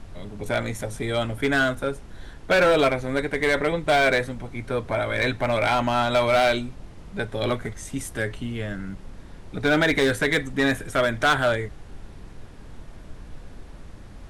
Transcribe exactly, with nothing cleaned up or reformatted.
o sea, administración o finanzas, pero la razón de que te quería preguntar es un poquito para ver el panorama laboral de todo lo que existe aquí en Latinoamérica. Yo sé que tú tienes esa ventaja de